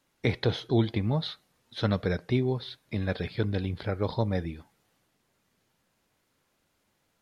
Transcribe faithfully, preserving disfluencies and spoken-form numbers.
Estos últimos son operativos en la región del infrarrojo medio.